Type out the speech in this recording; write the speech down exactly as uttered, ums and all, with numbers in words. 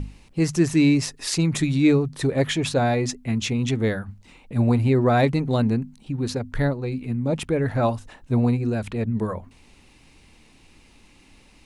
His disease seemed to yield to exercise and change of air, and when he arrived in London, he was apparently in much better health than when he left Edinburgh.